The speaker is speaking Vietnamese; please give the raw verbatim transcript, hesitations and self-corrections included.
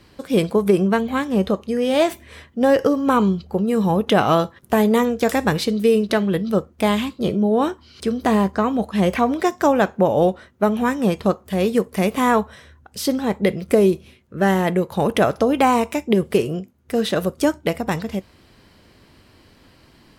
Xuất hiện của Viện Văn hóa Nghệ thuật U E F, nơi ươm mầm cũng như hỗ trợ tài năng cho các bạn sinh viên trong lĩnh vực ca hát nhảy múa. Chúng ta có một hệ thống các câu lạc bộ văn hóa nghệ thuật, thể dục thể thao, sinh hoạt định kỳ và được hỗ trợ tối đa các điều kiện cơ sở vật chất để các bạn có thể